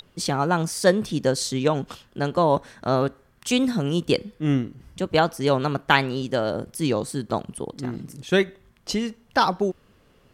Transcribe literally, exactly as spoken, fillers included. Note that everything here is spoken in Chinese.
想要让身体的使用能够呃均衡一点，嗯，就不要只有那么单一的自由式动作这样子。嗯、所以其实大部